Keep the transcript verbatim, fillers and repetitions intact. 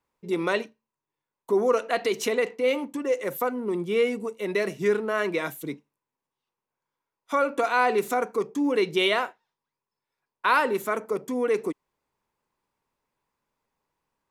di Mali ko wuro ɗate cele tengtuɗe e fannu njeeygu e nder hirnaange Afrique. Holto Ali Farka Touré jeya? Ali Farka Touré ko